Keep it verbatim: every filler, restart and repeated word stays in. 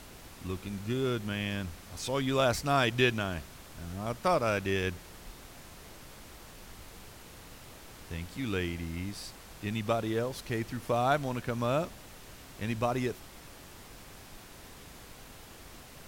Looking good, man. I saw you last night, didn't I? I thought I did. Thank you, ladies. Anybody else, K through five, want to come up? Anybody at